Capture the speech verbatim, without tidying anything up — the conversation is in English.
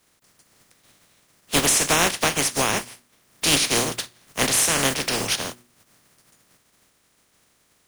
He was survived by his wife, Diethild, and a son and a daughter.